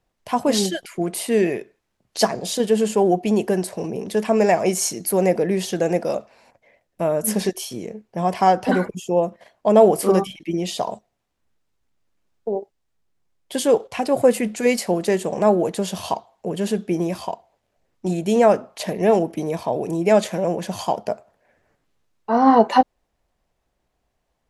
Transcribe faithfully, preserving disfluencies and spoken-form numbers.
他会试嗯图去展示，就是说我比你更聪明，就他们俩一起做那个律师的那个呃测嗯试题，然后他他就会说，哦，那我错的嗯，题比你少，我就是他就会去追求这种，那我就是好，我就是比你好，你一定要承认我比你好，我你一定要承认我是好的。啊，他